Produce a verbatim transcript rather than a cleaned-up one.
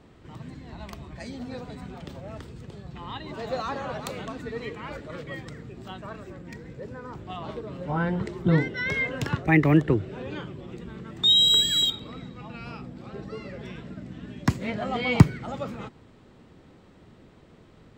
One two. Point one two.